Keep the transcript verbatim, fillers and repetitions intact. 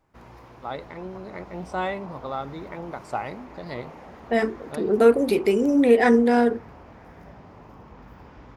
lại ăn ăn ăn sang hoặc là đi ăn đặc sản chẳng hạn. Em, Đấy. tôi cũng chỉ tính nên ăn uh,